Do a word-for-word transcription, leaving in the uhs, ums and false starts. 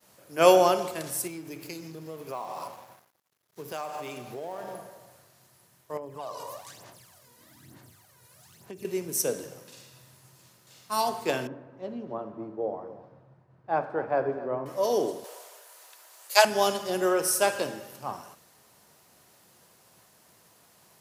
No one can see the kingdom of God without being born from above. Nicodemus said to him, how can anyone be born after having grown old? Can one enter a second time